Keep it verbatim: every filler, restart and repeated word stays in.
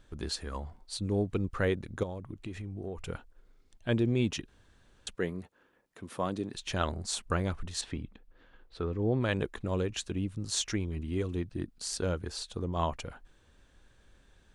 of this hill, Saint Alban prayed that God would give him water, and immediately a spring, confined in its channels, sprang up at his feet, so that all men acknowledged that even the stream had yielded its service to the martyr.